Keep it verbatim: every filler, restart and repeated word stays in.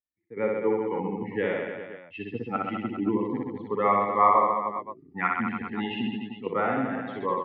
které vedou k tomu, že, že se snaží tu půdu vlastně hospodářovávat nějakým šetrnějším způsobem, ne třeba